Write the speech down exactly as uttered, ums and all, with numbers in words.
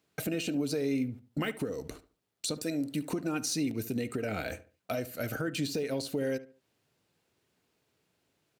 definition was a microbe, something you could not see with the naked eye. I've, I've heard you say elsewhere